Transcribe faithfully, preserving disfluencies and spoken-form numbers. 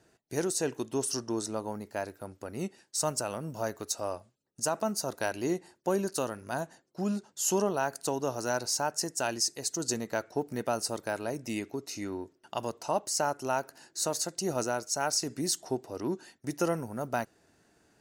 भेरोसेलको दोस्रो डोज लगाउने कार्यक्रम पनि सञ्चालन भएको छ। जापान सरकारले पहिलो चरणमा कुल सोह्र लाख चौध हजार सात सय चालिस एस्ट्रोजेनेका खोप नेपाल सरकारलाई दिएको थियो। अब थप सात लाख सडसठी हजार चार सय बीस खोपहरू वितरण हुन बाँकी